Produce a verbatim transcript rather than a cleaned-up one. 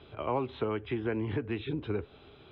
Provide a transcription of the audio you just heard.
also, which is an addition to the